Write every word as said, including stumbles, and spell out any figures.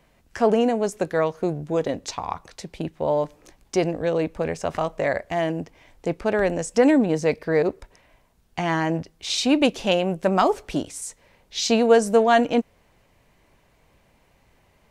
Kalina was the girl who wouldn't talk to people, didn't really put herself out there. And they put her in this dinner music group, and she became the mouthpiece. She was the one in